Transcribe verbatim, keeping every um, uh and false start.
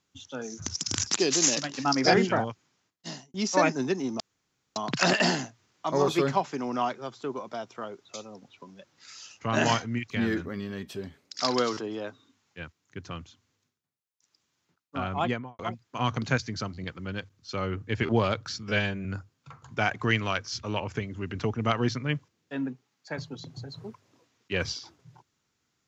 So good, isn't it? Make your mummy very proud. You sent right. them, didn't you, Mark? I'm oh, going to be coughing all night because I've still got a bad throat, so I don't know what's wrong with it. Try and light and mute, mute when you need to. I will do, yeah. Yeah, good times. Right, um, I, yeah, Mark I'm, Mark, I'm testing something at the minute, so if it works, then that green lights a lot of things we've been talking about recently. And the test was successful? Yes.